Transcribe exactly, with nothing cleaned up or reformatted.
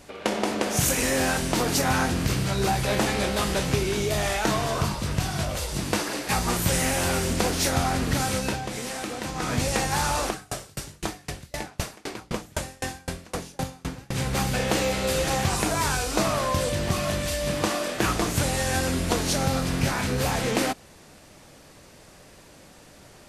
เสียงของฉันlike a hanging on the D L แอบมาเสียงของฉันกันlike a hanging on the hell